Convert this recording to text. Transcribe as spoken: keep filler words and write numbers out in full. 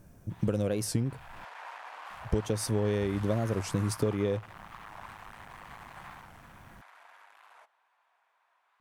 Brno Racing počas svojej dvanásťročnej histórie